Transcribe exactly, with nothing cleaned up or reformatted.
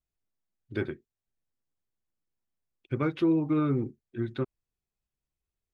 네네. 개발 쪽은 일단